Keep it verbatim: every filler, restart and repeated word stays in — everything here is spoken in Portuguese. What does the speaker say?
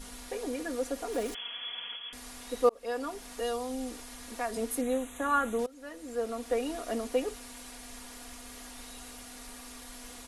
Bem-vinda, você também. Tipo, eu não... Eu, a gente se viu, sei lá, duas vezes. Eu não tenho... Eu não tenho...